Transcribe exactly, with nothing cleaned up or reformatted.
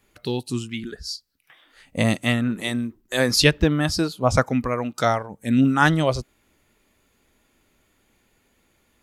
todos tus biles. En, en, en, en siete meses vas a comprar un carro. En un año vas a